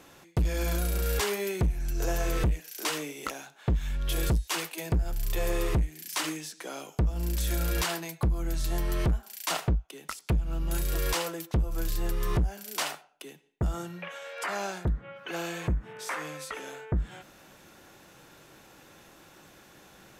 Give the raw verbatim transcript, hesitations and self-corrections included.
Carefree lately, yeah, just kicking up daisies. Got one too many quarters in my pockets, count them like the four-leaf clovers in my locket. Untied laces, yeah.